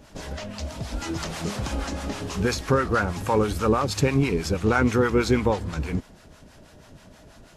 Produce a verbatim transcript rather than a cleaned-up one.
This program follows the last ten years of Land Rover's involvement in